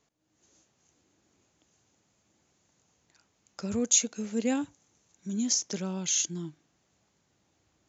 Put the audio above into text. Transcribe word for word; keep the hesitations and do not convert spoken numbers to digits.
короче говоря мне страшно